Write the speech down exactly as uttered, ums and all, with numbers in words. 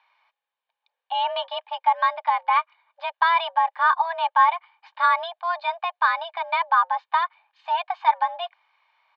ए मिगी फिक्रमंद करदा है जे भारी बरखा होने पर स्थानी भोजन ते पानी कन्नै वाबस्ता सेहत सरबंधी